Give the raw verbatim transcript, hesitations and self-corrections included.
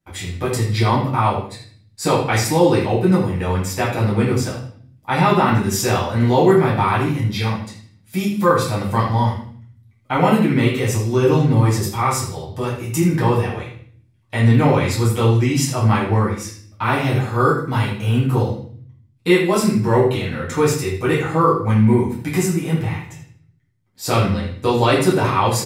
option but to jump out. So I slowly opened the window and stepped on the windowsill. I held onto the sill and lowered my body and jumped, feet first on the front lawn. I wanted to make as little noise as possible, but it didn't go that way. And the noise was the least of my worries. I had hurt my ankle. It wasn't broken or twisted, but it hurt when moved because of the impact. Suddenly, the lights of the house